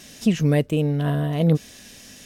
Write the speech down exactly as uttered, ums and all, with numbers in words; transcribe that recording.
Αρχίζουμε την ενημέρωση